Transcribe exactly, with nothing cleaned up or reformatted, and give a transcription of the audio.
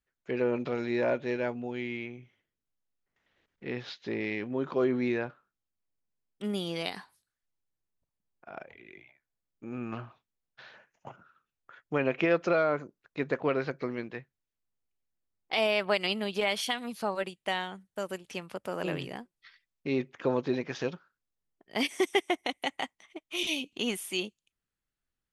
pero en realidad era muy, este, muy cohibida. Ni idea. Ay, no. Bueno, ¿qué otra que te acuerdes actualmente? Eh, bueno, Inuyasha, mi favorita todo el tiempo, toda la Mm. vida. ¿Y cómo tiene que ser? Y sí.